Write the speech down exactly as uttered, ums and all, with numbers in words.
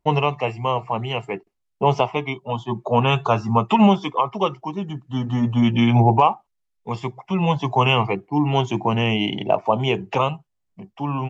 on rentre quasiment en famille, en fait. Donc, ça fait qu'on se connaît quasiment. Tout le monde se, en tout cas, du côté du, du, du, du, du Yoruba, on se, tout le monde se connaît, en fait. Tout le monde se connaît et la famille est grande. Tout le,